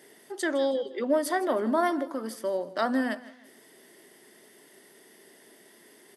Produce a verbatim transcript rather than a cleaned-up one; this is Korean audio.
실제로 영원히 살면 얼마나 행복하겠어. 나는